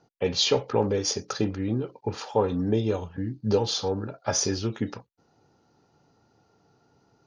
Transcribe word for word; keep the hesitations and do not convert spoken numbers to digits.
Elle surplombait cette tribune, offrant une meilleure vue d'ensemble à ses occupants.